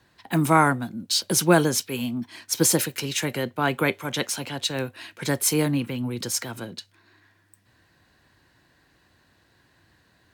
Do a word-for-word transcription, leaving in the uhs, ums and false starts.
environment, as well as being specifically triggered by great projects like Accio Protezioni being rediscovered.